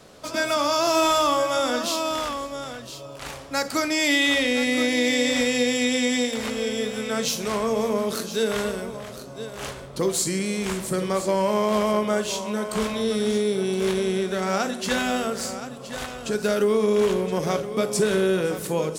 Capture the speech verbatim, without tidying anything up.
دلالش نکنید نشناخته توصیف مقامش نکنید هر کس که در او محبت فاطمه